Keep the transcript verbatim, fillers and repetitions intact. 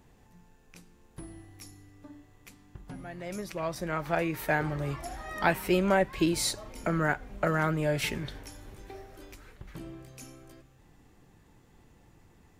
My name is Lars and I value family. I theme my piece around the ocean.